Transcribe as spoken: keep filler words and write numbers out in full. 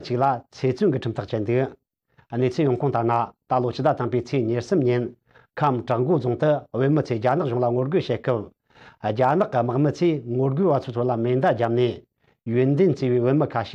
起了财政个政策前的，啊，那次用空大拿大陆其他当比前二十年，看张国忠的为么在家那用了我个些口，啊，家那个么么次我个话出出了面大讲呢，原定只为为么开始。